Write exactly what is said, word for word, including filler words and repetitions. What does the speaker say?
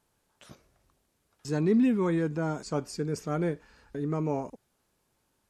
Zanimljivo je da sad s jedne strane imamo